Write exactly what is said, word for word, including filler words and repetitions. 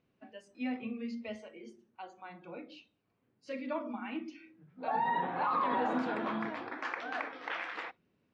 dass Ihr Englisch besser ist als mein Deutsch. So if you don't mind, uh, I'll give this a try.